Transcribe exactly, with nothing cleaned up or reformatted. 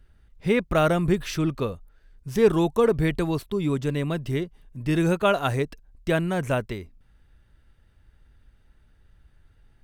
हे प्रारंभिक शुल्क, जे रोकड भेटवस्तू योजनेमध्ये दीर्घकाळ आहेत, त्यांना जाते.